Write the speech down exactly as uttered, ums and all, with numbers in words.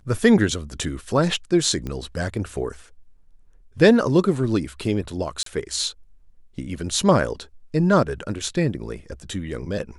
The fingers of the two flashed their signals back and forth. Then a look of relief came into Locke's face. He even smiled and nodded understandingly at the two young men.